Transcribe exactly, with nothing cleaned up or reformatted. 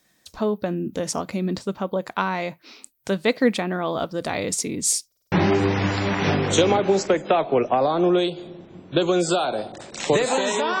Pope, and this all came into the public eye, the vicar general of the diocese. Cel mai bun spectacol al anului de vânzare.